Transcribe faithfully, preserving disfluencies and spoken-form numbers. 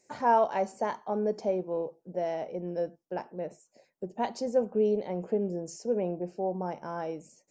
how I sat on the table there in the blackness, with patches of green and crimson swimming before my eyes.